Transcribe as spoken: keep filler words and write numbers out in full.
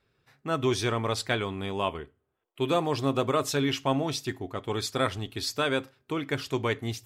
над озером раскаленной лавы. Туда можно добраться лишь по мостику, который стражники ставят только чтобы отнести